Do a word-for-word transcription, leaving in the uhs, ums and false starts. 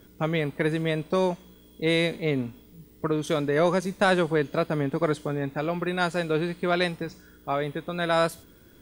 También crecimiento eh, en producción de hojas y tallo fue el tratamiento correspondiente a lombrinaza en dosis equivalentes a veinte toneladas